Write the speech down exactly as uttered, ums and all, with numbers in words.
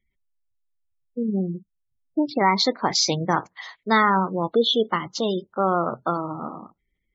嗯，听起来是可行的。那我必须把这一个呃